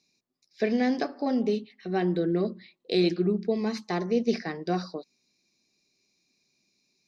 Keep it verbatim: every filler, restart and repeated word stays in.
Fernando Conde abandonó el grupo más tarde, dejando a Jose.